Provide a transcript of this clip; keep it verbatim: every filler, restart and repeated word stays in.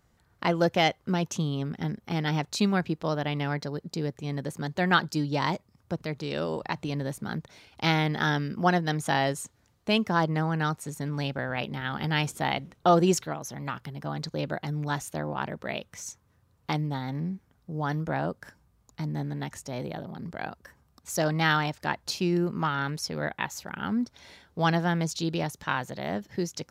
I look at my team, and, and I have two more people that I know are due at the end of this month. They're not due yet, but they're due at the end of this month. And um, one of them says, thank God no one else is in labor right now. And I said, oh, these girls are not going to go into labor unless their water breaks. And then one broke, and then the next day the other one broke. So now I've got two moms who are S R O M ed. One of them is G B S positive, who's de-